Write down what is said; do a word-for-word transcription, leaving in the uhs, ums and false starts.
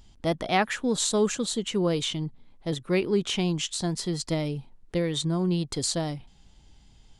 That the actual social situation has greatly changed since his day, there is no need to say.